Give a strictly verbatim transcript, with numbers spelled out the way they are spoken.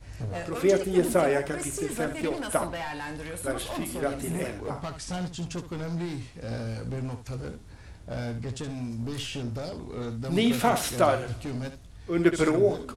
Mm. Profeten Jesaja kapitel femtioåtta, vers fyra till elva. Pakistan için çok önemli bir noktadır. Geçen beş yılda Ni fastar under bråk